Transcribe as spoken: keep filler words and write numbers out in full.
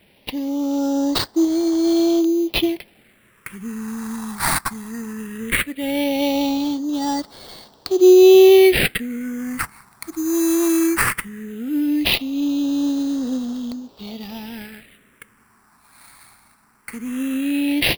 Toastundje Christus regnat, Christus, Christus impera. Christus